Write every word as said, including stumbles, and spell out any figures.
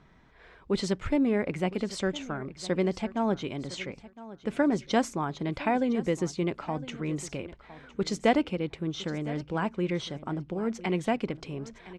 which is a premier executive search firm serving the technology industry. The firm has just launched an entirely new business unit called Dreamscape, which is dedicated to ensuring there's Black leadership on the boards and executive teams